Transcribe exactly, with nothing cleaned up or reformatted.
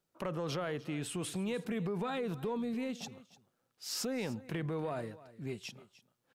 продолжает Иисус, не пребывает в доме вечно. Сын пребывает вечно.